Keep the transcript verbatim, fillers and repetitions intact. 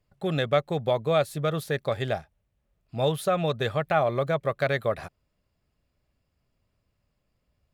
କୁ ନେବାକୁ ବଗ ଆସିବାରୁ ସେ କହିଲା, ମଉସା ମୋ ଦେହଟା ଅଲଗା ପ୍ରକାରେ ଗଢ଼ା ।